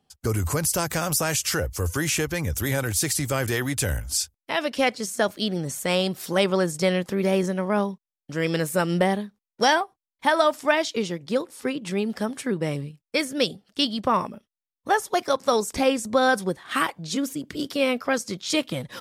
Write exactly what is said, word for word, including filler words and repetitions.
Go to quince.com slash trip for free shipping and three sixty-five day returns. Ever catch yourself eating the same flavorless dinner three days in a row? Dreaming of something better? Well, HelloFresh is your guilt-free dream come true, baby. It's me, Keke Palmer. Let's wake up those taste buds with hot, juicy pecan-crusted chicken